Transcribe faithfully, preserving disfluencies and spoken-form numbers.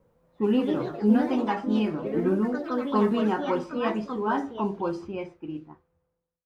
Su libro No tengas miedo, Lulú combina poesía visual con poesía escrita.